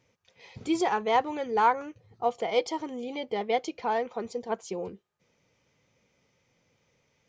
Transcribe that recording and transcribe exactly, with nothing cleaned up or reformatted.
Diese Erwerbungen lagen auf der älteren Linie der vertikalen Konzentration.